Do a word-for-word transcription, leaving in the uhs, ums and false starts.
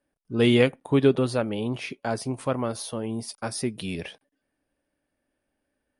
Leia cuidadosamente as informações a seguir.